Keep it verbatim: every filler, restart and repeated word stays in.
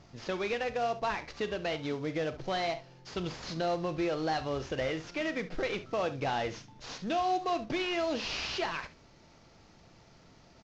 So we're gonna go back to the menu. We're gonna play some snowmobile levels today. It's gonna be pretty fun, guys. Snowmobile Shack.